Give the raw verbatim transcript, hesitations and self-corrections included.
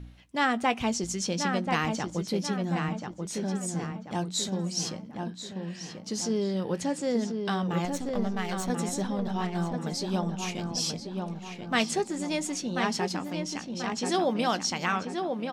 那在开始之前先跟大家讲，我最近跟大家讲我车子要出险要出险就是我车子呃买了车我们买了车子之后的话呢，我们是用全险。买车子这件事情也要小小分享一下，其实我没有想要其实我没有